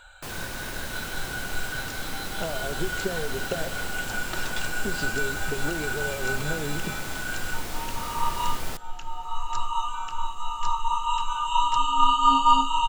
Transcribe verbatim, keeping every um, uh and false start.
Uh, I'll just show you the back. This is the, the rear that I removed.